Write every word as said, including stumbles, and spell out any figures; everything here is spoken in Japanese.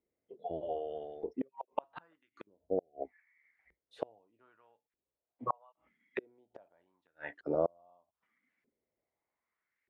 こう、ヨーロッパ大陸の方を、そう、いろいろ回ってみたがいいんじゃないかな。